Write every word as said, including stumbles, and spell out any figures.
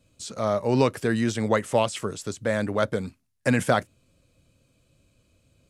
Uh, oh, look, they're using white phosphorus, this banned weapon. And in fact,